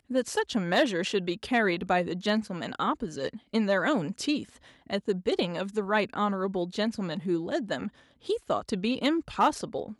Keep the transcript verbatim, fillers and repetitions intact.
that such a measure should be carried by the gentlemen opposite, in their own teeth, at the bidding of the right honorable gentleman who led them, he thought to be impossible.